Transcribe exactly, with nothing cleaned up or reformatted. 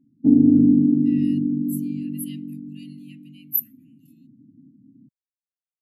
Eh, sì, ad esempio pure lì a Venezia quando